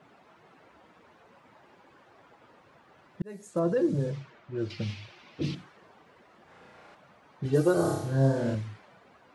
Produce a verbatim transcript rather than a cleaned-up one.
Direkt sade mi diyorsun? Ya da he.